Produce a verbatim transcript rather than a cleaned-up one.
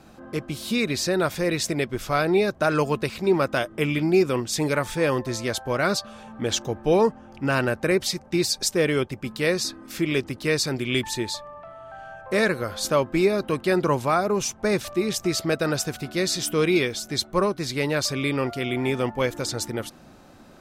επιχείρησε να φέρει στην επιφάνεια τα λογοτεχνήματα Ελληνίδων συγγραφέων της Διασποράς με σκοπό να ανατρέψει τις στερεοτυπικές φιλετικές αντιλήψεις. Έργα στα οποία το κέντρο βάρους πέφτει στις μεταναστευτικές ιστορίες της πρώτης γενιάς Ελλήνων και Ελληνίδων που έφτασαν στην Αυστραλία.